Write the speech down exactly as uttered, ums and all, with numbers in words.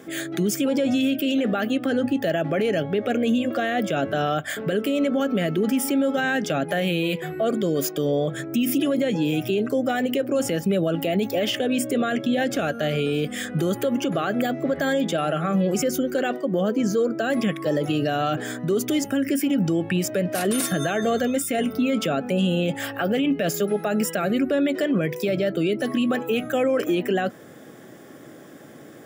दूसरी वजह ये है कि इन्हें बाकी फलों की तरह बड़े रकबे पर नहीं उगाया जाता, बल्कि इन्हें बहुत महदूद हिस्से में उगाया जाता है। और दोस्तों तीसरी वजह ये है कि इनको उगाने के प्रोसेस में वोल्केनिक ऐश का भी इस्तेमाल किया जाता है। दोस्तों जो बात मैं आपको बताने जा रहा हूँ इसे सुनकर आपको बहुत ही जोरदार झटका लगेगा। दोस्तों इस फल के सिर्फ दो पीस पैंतालीस हजार डॉलर में सेल किए जाते हैं। अगर इन पैसों को पाकिस्तानी रुपए में कन्वर्ट किया जाए तो ये तकरीबन एक करोड़ एक लाख